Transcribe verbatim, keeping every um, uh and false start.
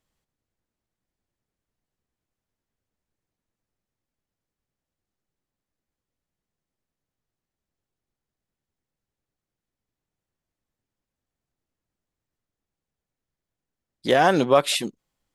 Yani bak şimdi.